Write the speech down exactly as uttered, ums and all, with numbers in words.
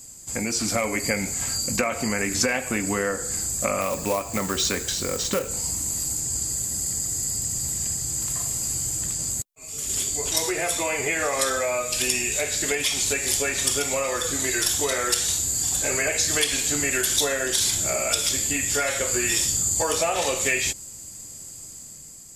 And this is how we can document exactly where uh, block number six uh, stood. What we have going here are uh, the excavations taking place within one of our two meter squares. And we excavated two meter squares uh, to keep track of the horizontal location.